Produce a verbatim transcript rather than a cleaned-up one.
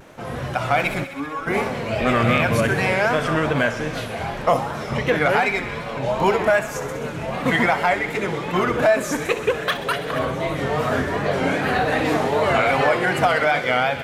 The Heineken Brewery in no, no, no, Amsterdam. Like, don't you remember the message? Oh, drinking a Heineken in Budapest. Drinking a Heineken in Budapest. I don't know what you're talking about, guy.